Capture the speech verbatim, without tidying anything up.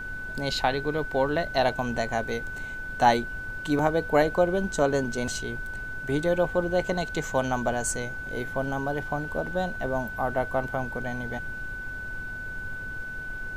এই শাড়িগুলো পরলে এরকম দেখাবে। তাই কিভাবে ক্রয় করবেন চলেন জেনে। ভিডিওর ওপর দেখেন একটি ফোন নাম্বার আছে, এই ফোন নাম্বারে ফোন করবেন এবং অর্ডার কনফার্ম করে নেবেন।